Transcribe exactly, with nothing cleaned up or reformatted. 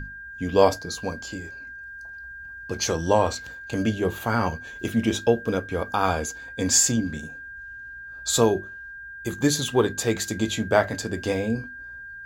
you lost this one kid. But your loss can be your found if you just open up your eyes and see me. So if this is what it takes to get you back into the game,